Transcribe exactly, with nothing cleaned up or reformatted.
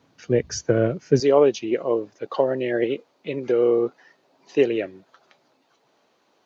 reflects the physiology of the coronary endothelium.